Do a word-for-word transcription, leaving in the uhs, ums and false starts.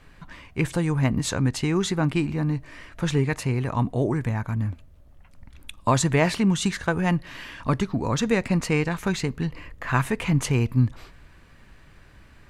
Efter Johannes og Matthæus evangelierne, for slet ikke at tale om orgelværkerne. Også verslig musik skrev han, og det kunne også være kantater, for eksempel Kaffekantaten.